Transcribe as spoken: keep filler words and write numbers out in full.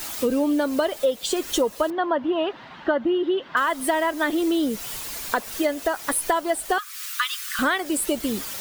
Room number एकशे चोपन्न मध्ये कधीही आत जाणार नाही मी. अत्यंत अस्ताव्यस्त आणि घाण दिसते ती.